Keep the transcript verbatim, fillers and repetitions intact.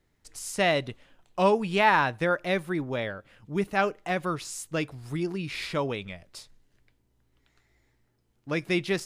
said, oh yeah, they're everywhere, without ever like really showing it. Like they just